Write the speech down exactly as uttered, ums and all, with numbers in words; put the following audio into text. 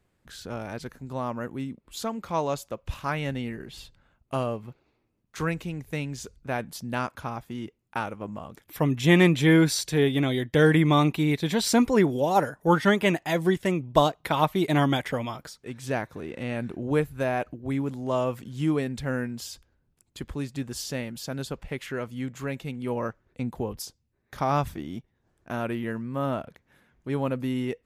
uh, as a conglomerate, we some call us the pioneers of drinking things that's not coffee out of a mug. From gin and juice to, you know, your Dirty Monkey to just simply water. We're drinking everything but coffee in our Metro mugs. Exactly. And with that, we would love you interns to please do the same. Send us a picture of you drinking your, in quotes, coffee out of your mug. We want to be